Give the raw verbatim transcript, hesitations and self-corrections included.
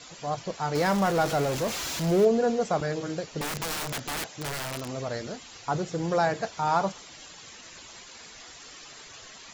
വാസ്തു അറിയാൻ പാടില്ലാത്ത ആളുകൾക്ക് മൂന്നിലൊന്ന് സമയം കൊണ്ട് ക്രിയേറ്റ് ചെയ്യാൻ പറ്റുന്നതാണ് നമ്മൾ പറയുന്നത്. അത് സിമ്പിളായിട്ട് ആറ്